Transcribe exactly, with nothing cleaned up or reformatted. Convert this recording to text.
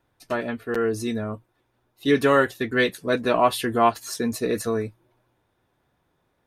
by Emperor Zeno, Theodoric the Great led the Ostrogoths into Italy.